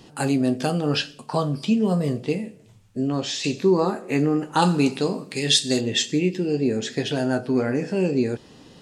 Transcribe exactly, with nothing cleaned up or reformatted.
alimentándonos continuamente, nos sitúa en un ámbito que es del Espíritu de Dios, que es la naturaleza de Dios.